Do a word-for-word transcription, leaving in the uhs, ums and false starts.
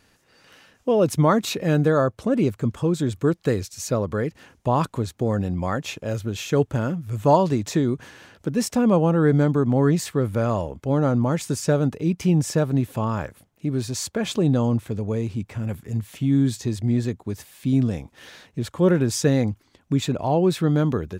Well, it's March, and there are plenty of composers' birthdays to celebrate. Bach was born in March, as was Chopin, Vivaldi too. But this time I want to remember Maurice Ravel, born on March the seventh, eighteen seventy-five. He was especially known for the way he kind of infused his music with feeling. He was quoted as saying, "We should always remember that